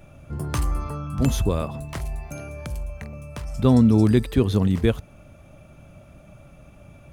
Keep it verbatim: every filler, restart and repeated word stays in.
Bonsoir. Dans nos lectures en liberté,